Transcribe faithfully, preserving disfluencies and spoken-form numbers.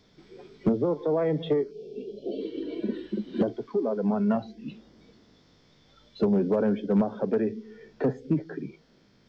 زه ورته وایم چې دلته ټول عالمان ناست دي. زه امیدواره یم چې د ما خبرې تصدیق کړي.